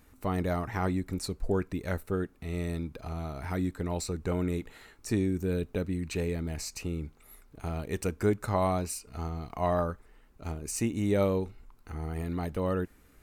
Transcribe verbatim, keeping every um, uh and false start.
find out how you can support the effort and uh, how you can also donate to the W J M S team. Uh, it's a good cause. Uh, our uh, C E O uh, and my daughter